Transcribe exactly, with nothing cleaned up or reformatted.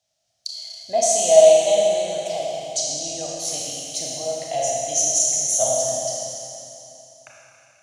Messier then relocated to New York City to work as a business consultant.